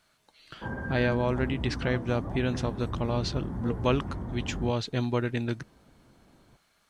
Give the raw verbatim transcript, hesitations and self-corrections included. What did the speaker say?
I have already described the appearance of the colossal bulk which was embodied in the grave.